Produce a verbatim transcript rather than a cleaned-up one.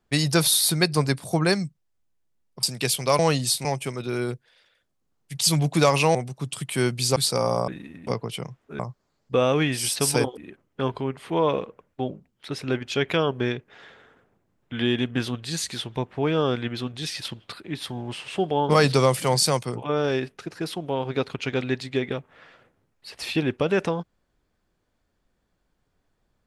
Mais ils doivent se mettre dans des problèmes. C'est une question d'argent. Ils sont, tu vois, en mode, euh, vu qu'ils ont beaucoup d'argent, beaucoup de trucs euh, bizarres, ça, Et- ouais, quoi, tu vois. ouais. Ah, Bah oui, ça va être- justement. Et et encore une fois, bon, ça c'est l'avis de chacun, mais les, les maisons de disques, ils sont pas pour rien. Les maisons de disques, ils sont, tr- ils sont, sont sombres, hein. ouais, Ils ils sont doivent influencer un peu. ouais, très très sombres, hein. Regarde quand tu regardes Lady Gaga. Cette fille, elle est pas nette, hein.